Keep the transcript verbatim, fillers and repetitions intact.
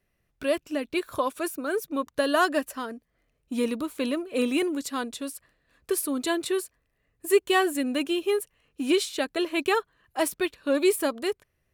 پرٛیتھ لٹہ خوفس منٛز مبتلا گژھان ییٚلہ بہٕ فلم "ایلین" وٕچھان چھس تہٕ سوچان چھس ز کیا زندگی ہنٛز یژھ شکل ہیکیاہ اسہ پیٹھ حاوی سپدتھ۔